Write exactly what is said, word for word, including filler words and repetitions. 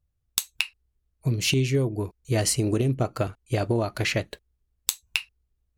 Omushaija ogwo yasingura empaka yaaba owa kashatu.